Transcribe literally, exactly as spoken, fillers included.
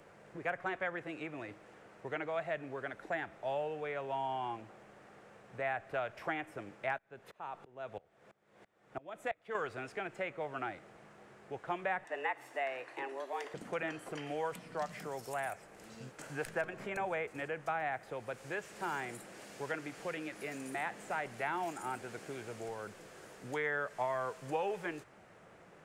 We got to clamp everything evenly. We're going to go ahead and we're going to clamp all the way along that uh, transom at the top level. Now once that cures, and it's going to take overnight, we'll come back the next day and we're going to put in some more structural glass. The seventeen oh eight knitted biaxial, but this time we're going to be putting it in matte side down onto the Cruiser board, where our woven